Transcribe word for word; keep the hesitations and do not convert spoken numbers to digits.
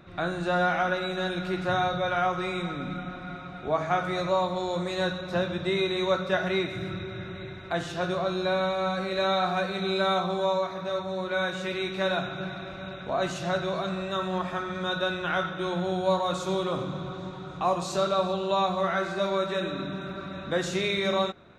أنزل علينا الكتاب العظيم وحفظه من التبديل والتحريف. أشهد أن لا إله إلا هو وحده لا شريك له، وأشهد أن محمدًا عبده ورسوله أرسله الله عز وجل بشيراً